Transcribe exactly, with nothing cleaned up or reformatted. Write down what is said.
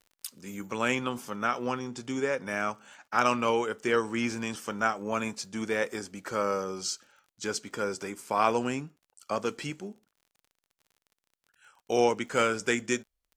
Do you blame them for not wanting to do that? Now, I don't know if their reasonings for not wanting to do that is because just because they following other people, or because they did